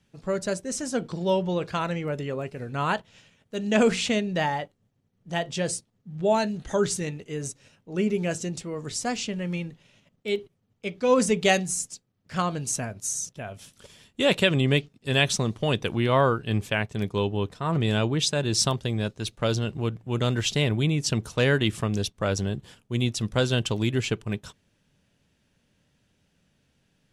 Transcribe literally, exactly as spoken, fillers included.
protest. This is a global economy, whether you like it or not. The notion that that just one person is leading us into a recession, I mean, it it goes against common sense, Kev. Yeah, Kevin, you make an excellent point that we are, in fact, in a global economy, and I wish that is something that this president would, would understand. We need some clarity from this president. We need some presidential leadership when it comes